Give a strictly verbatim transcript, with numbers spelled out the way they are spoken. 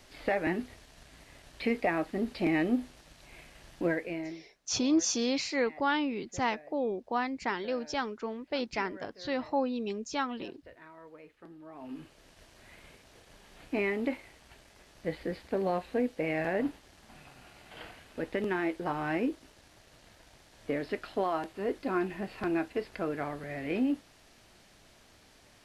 seventh, two thousand ten. We're in 琴棋是关羽在过五关斩六将中被斩的最后一名将领。And this is the lovely bed with the night light. There's a closet. Don has hung up his coat already.